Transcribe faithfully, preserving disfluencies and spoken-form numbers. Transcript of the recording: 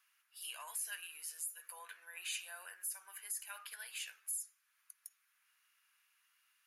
He also uses the golden ratio in some of his calculations.